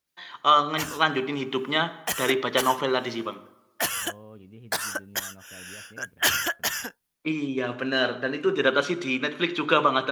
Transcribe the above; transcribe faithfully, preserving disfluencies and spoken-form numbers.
Eee, nge lanjutin hidupnya dari baca novel tadi sih, Bang. Oh, jadi hidup di dunia novel dia sendiri berarti, seperti itu? Iya, bener, dan itu diadaptasi di Netflix juga, Bang, ada